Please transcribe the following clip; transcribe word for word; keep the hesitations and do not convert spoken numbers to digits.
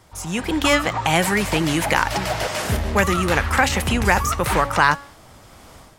So you can give everything you've got. Whether you want to crush a few reps before class